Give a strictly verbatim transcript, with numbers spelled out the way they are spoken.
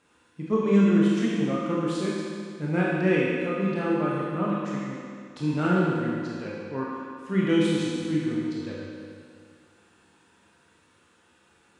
He put me under his treatment October sixth, and that day cut me down by hypnotic treatment to nine grains a day, or three doses of three grains a day.